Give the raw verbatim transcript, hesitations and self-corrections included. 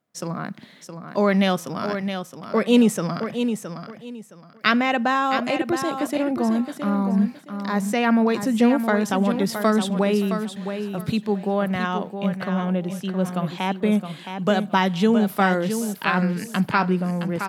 salon, salon, or a nail salon, or a nail salon, or any salon, or any salon, or any salon. I'm at about eighty percent considering going. Um, I say I'm gonna wait till June first. I want this first wave of people going out in Corona to see what's gonna happen. But by June first, I'm I'm probably gonna risk